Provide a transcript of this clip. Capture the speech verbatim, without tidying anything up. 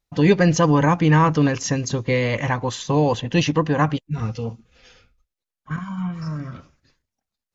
Io pensavo rapinato nel senso che era costoso, e tu dici proprio rapinato. Ah,